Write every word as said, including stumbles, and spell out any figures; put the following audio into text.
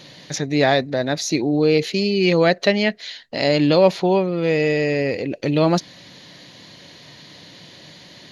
دي عاد بقى نفسي. وفي هوايات تانية، آه، اللي هو فور، آه، اللي هو مثلا